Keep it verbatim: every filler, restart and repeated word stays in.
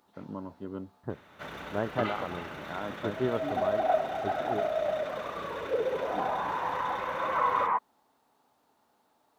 Ich dann immer noch hier bin. Nein, keine Ahnung. Ja, ich verstehe, was du meinst. Ich,